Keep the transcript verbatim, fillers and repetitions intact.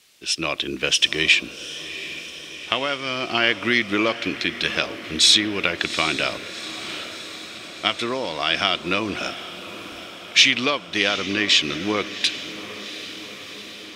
It's not investigation. However, I agreed reluctantly to help and see what I could find out. After all, I had known her. She loved the Atom Nation and worked